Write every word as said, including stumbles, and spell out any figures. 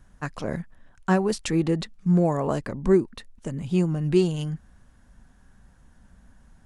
Ackler, I was treated more like a brute than a human being.